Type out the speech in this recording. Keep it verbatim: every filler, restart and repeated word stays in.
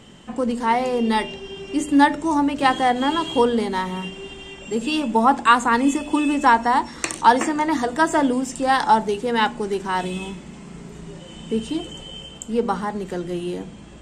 आपको दिखाए नट, इस नट को हमें क्या करना है ना, खोल लेना है। देखिए ये बहुत आसानी से खुल भी जाता है और इसे मैंने हल्का सा लूज किया और देखिए मैं आपको दिखा रही हूँ, देखिए ये बाहर निकल गई है।